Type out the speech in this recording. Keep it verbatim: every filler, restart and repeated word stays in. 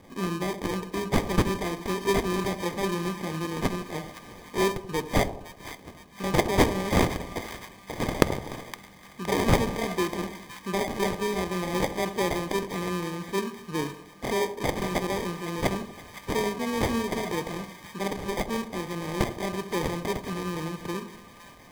number and in that sentence also is used as a unique combination as with better. Next question is, dance with the duty that must be organized or presented in a meaningful way. So it's considered information. So information is a data that has been organized or represented in a meaningful